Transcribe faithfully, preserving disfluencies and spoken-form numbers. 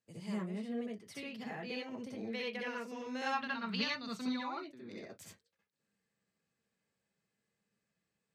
ett hem. Jag känner mig inte trygg här. Det är någonting i väggarna som möblerna vet något som jag inte vet.